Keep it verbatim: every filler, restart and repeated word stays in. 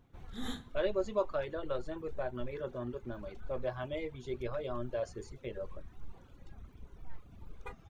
برای بازی با کایلا لازم بود برنامه‌ای را دانلود نمایید تا به همه ویژگی‌های آن دسترسی پیدا کنید.